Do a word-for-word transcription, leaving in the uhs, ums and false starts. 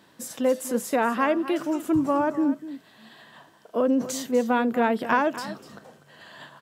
ist letztes Jahr heimgerufen worden und wir waren gleich alt.